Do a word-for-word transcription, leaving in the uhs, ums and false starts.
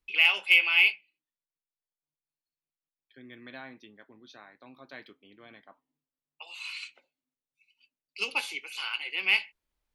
อีกแล้วโอเคไหมคืนเงินไม่ได้จริงๆครับคุณผู้ชายต้องเข้าใจจุดนี้ด้วยนะครับรู้ภาษีภาษาหน่อยได้ไหม